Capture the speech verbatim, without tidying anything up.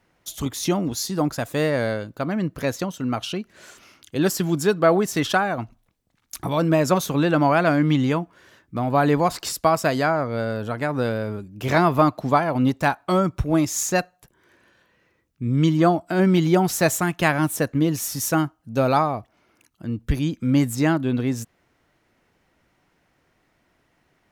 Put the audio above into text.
construction aussi, donc ça fait euh, quand même une pression sur le marché. Et là, si vous dites, ben oui, c'est cher, avoir une maison sur l'île de Montréal à un million, ben on va aller voir ce qui se passe ailleurs. Euh, je regarde euh, Grand Vancouver, on est à un virgule sept million, un million sept cent quarante-sept mille six cents dollars, un prix médian d'une résidence.